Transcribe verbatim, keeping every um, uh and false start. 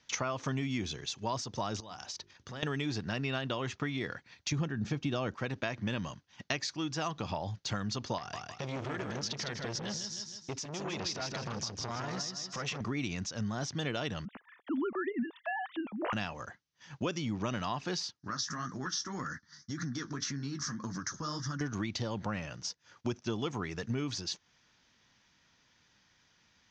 Trial for new users while supplies last. Plan renews at ninety-nine dollars per year. two hundred fifty dollars credit back minimum. Excludes alcohol. Terms apply. Have you heard of Instacart Business? It's a new way to stock up on supplies, fresh ingredients, and last-minute items. An hour. Whether you run an office, restaurant, or store, you can get what you need from over twelve hundred retail brands with delivery that moves as